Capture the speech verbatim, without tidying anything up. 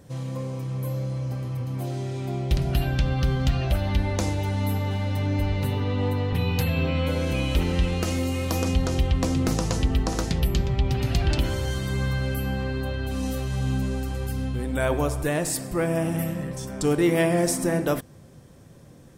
I was desperate to the extent of